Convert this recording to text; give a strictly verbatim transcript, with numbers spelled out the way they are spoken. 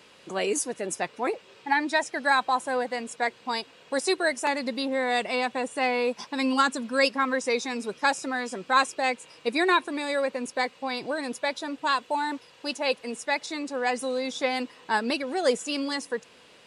Blaze with Inspect Point. And I'm Jessica Graff, also with Inspect Point. We're super excited to be here at A F S A, having lots of great conversations with customers and prospects. If you're not familiar with Inspect Point, we're an inspection platform. We take inspection to resolution, uh, make it really seamless for